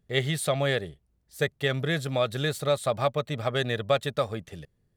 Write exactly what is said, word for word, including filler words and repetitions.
ଏହି ସମୟରେ, ସେ କେମ୍ବ୍ରିଜ୍ ମଜ୍‌ଲିସ୍‌ର ସଭାପତି ଭାବେ ନିର୍ବାଚିତ ହୋଇଥିଲେ ।